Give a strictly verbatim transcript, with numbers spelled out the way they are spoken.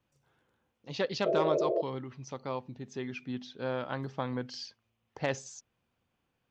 Ich ha ich habe damals auch Pro Evolution Soccer auf dem P C gespielt, äh, angefangen mit PES.